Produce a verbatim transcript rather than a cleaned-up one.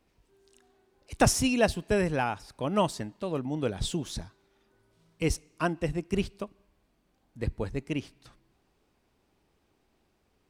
Estas siglas ustedes las conocen, todo el mundo las usa. Es antes de Cristo, después de Cristo.